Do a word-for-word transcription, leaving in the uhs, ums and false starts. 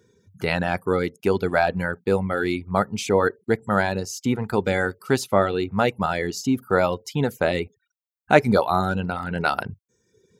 Dan Aykroyd, Gilda Radner, Bill Murray, Martin Short, Rick Moranis, Stephen Colbert, Chris Farley, Mike Myers, Steve Carell, Tina Fey. I can go on and on and on.